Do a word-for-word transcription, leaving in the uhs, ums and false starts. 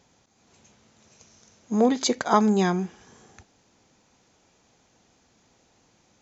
мультик ам ням